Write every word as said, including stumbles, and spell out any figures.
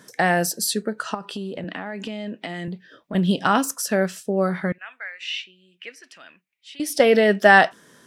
as super cocky and arrogant, and when he asks her for her number, she gives it to him. She stated that